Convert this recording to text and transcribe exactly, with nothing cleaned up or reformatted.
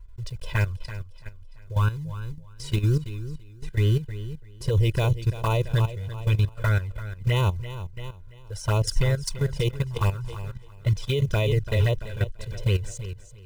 to count. One, two, three, till he got to five hundred when he cried, "Now!" The saucepans were taken off, and he invited the head cook to taste.